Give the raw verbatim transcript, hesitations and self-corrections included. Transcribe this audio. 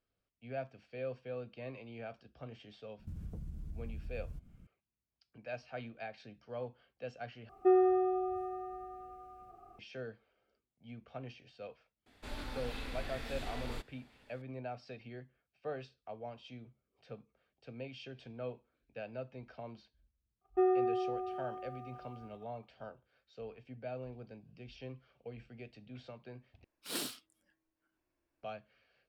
You have to fail, fail again, and you have to punish yourself when you fail. That's how you actually grow. That's actually sure you punish yourself. So like I said, I'm gonna repeat everything I've said here. First, I want you to to make sure to note that nothing comes in the short term. Everything comes in the long term. So if you're battling with an addiction or you forget to do something by